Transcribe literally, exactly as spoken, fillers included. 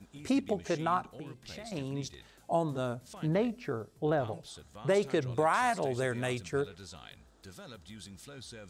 People could not be changed on the nature level. They could bridle their nature